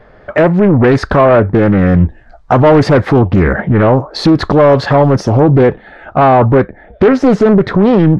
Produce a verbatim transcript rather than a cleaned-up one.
Every race car I've been in, I've always had full gear, you know, suits, gloves, helmets, the whole bit. Uh, but there's this in between